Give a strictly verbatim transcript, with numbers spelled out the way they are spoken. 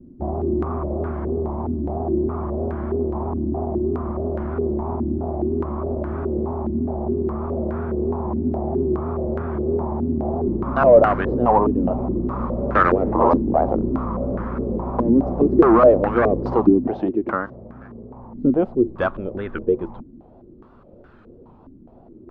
Now what, obviously, now what are we doing? Turn left, right. Well, let's, let's go right, we'll go up and still do a procedure turn. So this was definitely the biggest